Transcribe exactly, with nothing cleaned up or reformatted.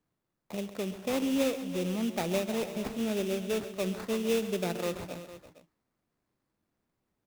El concello de Montalegre es uno de los dos concellos de Barroso.